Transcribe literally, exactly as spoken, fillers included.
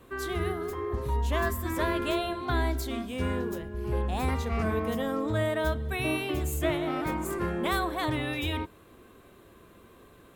Just as I gave mine to you, and you broke it in little pieces. Now how do you